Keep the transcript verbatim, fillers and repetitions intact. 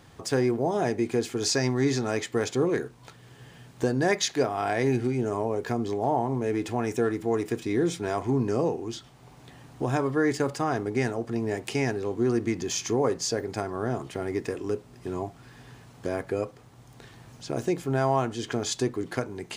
I'll tell you why, because for the same reason I expressed earlier. The next guy who, you know, comes along, maybe twenty, thirty, forty, fifty years from now, who knows, will have a very tough time. Again, opening that can, it'll really be destroyed second time around, trying to get that lip, you know, back up. So I think from now on, I'm just going to stick with cutting the can.